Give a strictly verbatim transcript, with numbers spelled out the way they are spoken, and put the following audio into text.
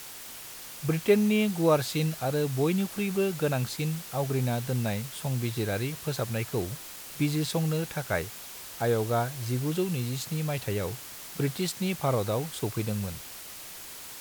ब्रिटेननि गुवारसिन आरो बयनिख्रुइबो गोनांसिन आवग्रिना दोन्नाय संबिजिरारि फोसाबनायखौ बिजिरसंनो थाखाय आय'गआ जिगुजौ नैजिस्नि मायथाइयाव ब्रिटिशनि भारतआव सौफैदोंमोन।